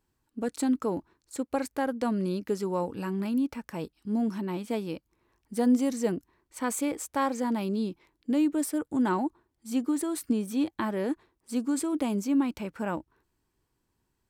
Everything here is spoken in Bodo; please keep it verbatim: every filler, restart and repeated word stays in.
बच्चनखौ सुपारस्टारडमनि गोजौआव लांनायनि थाखाय मुं होनाय जायो, जन्जीरजों सासे स्टार जानायनि नै बोसोर उनाव जिगुजौ स्निजि आरो जिगुजौ दाइनजि मायथाइफोराव।